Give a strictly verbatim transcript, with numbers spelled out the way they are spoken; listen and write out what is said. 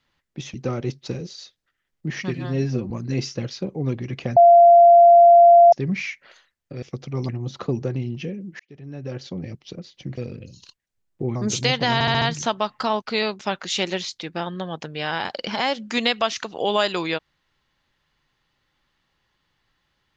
Bir süre idare edeceğiz. Hı Müşteri hı. ne zaman ne isterse ona göre kendi demiş. E, faturalarımız kıldan ince. Müşteri ne derse onu yapacağız. Çünkü e, bu uyandırma Müşteri de falan her önemli. sabah kalkıyor farklı şeyler istiyor. Ben anlamadım ya. Her güne başka bir olayla uyanıyor.